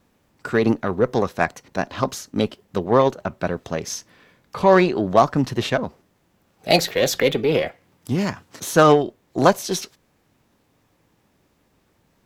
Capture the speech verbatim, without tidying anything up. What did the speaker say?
creating a ripple effect that helps make the world a better place. Corey, welcome to the show. Thanks, Chris. Great to be here. Yeah. So let's just